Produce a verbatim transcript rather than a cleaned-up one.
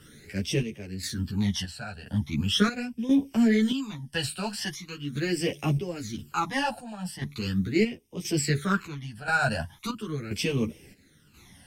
ca cele care sunt necesare în Timișoara, nu are nimeni pe stoc să ți le livreze a doua zi. Abia acum în septembrie o să se facă livrarea tuturor acelor